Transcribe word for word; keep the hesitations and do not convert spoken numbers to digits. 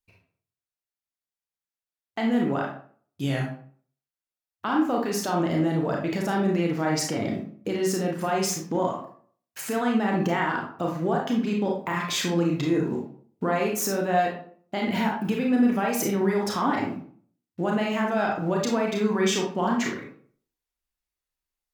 And then what? Yeah. I'm focused on the and then what because I'm in the advice game. It is an advice book, filling that gap of what can people actually do, right? So that, and ha- giving them advice in real time. When they have a, what do I do racial quandary?